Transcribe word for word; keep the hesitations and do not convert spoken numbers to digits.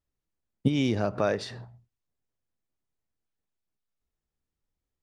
Ih, rapaz.